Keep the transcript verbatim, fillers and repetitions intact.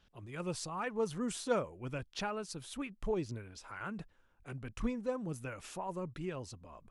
On the other side was Rousseau, with a chalice of sweet poison in his hand, and between them was their father Beelzebub.